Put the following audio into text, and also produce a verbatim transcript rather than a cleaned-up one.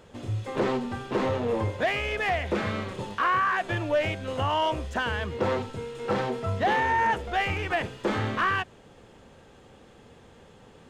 Baby, I've been waiting a long time. Yes, baby, I...